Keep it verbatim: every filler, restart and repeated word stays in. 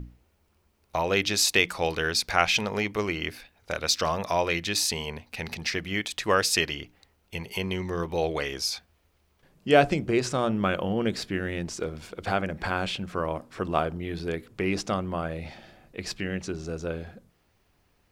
All ages stakeholders passionately believe that a strong all ages scene can contribute to our city in innumerable ways. Yeah, I think based on my own experience of, of having a passion for for live music, based on my experiences as a